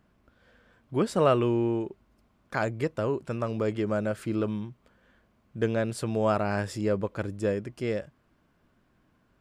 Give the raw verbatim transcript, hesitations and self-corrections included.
gue selalu kaget tahu tentang bagaimana film dengan semua rahasia bekerja itu kayak